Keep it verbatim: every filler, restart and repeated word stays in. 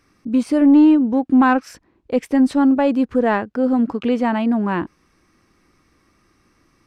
बिसोरनि bookmarks extension बायदिफोरा गोहोम खोख्लैजानाय नङा।